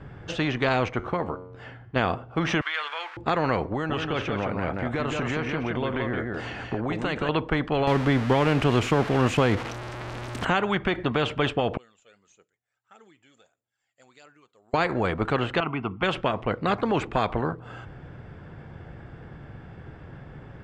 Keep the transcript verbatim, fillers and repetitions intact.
these guys to cover. Now, who should be able to vote? I don't know. We're in discussion right now. If you've got a suggestion, we'd love to hear it. But we think other people ought to be brought into the circle and say, how do we pick the best baseball player in the state of Mississippi? How do we do that? And we got to do it the right way, because it's got to be the best ball player, not the most popular,